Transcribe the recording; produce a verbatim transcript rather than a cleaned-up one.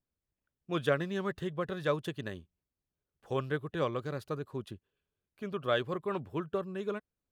ମୁଁ ଜାଣିନି ଆମେ ଠିକ୍ ବାଟରେ ଯାଉଚେ କି ନାଇଁ । ଫୋନ୍‌ରେ ଗୋଟେ ଅଲଗା ରାସ୍ତା ଦେଖଉଚି, କିନ୍ତୁ ଡ୍ରାଇଭର କ'ଣ ଭୁଲ୍ ଟର୍ଣ୍ଣ ନେଇଗଲାଣି ।